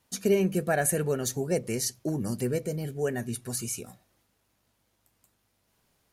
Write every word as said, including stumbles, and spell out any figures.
creen que para hacer buenos juguetes uno debe tener buena disposición.